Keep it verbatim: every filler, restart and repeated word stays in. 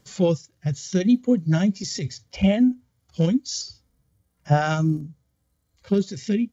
fourth at thirty point nine six, ten points, um, close to thirty